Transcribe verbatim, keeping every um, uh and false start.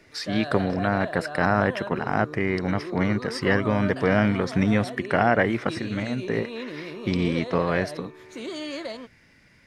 Sí, como una cascada de chocolate, una fuente, así algo donde puedan los niños picar ahí fácilmente y todo esto.